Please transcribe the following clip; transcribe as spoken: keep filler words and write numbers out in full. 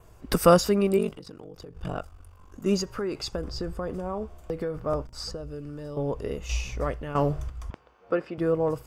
The first thing you need is an auto pet. These are pretty expensive right now. They go about seven mil ish right now. But if you do a lot of